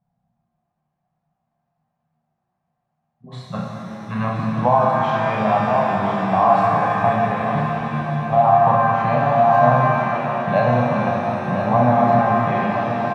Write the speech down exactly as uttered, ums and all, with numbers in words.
بص، انا كنت بقعد في الشارع بقضي العصر لحد بلعب كورة في الشارع مثلا في الأجازة كلها، من وأنا مثلا في